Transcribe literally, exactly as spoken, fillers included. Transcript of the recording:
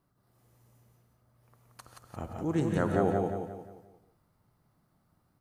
아, 뿔이 있냐고.